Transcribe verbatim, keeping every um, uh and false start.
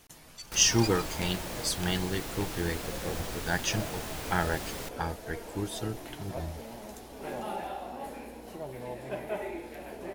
Sugar cane is mainly cultivated for the production of arrack, a precursor to rum.